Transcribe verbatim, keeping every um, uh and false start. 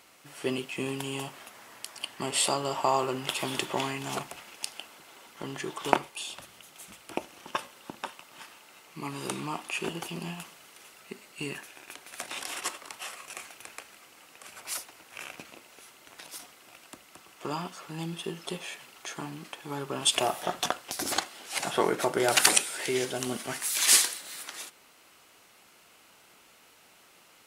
Vinny Junior, Mo Salah, Haaland, Kevin De Bruyne, one hundred clubs. Man of the match, I think now. Yeah. Black limited edition Trent, available in a start pack. That's what we probably have here then, wouldn't we?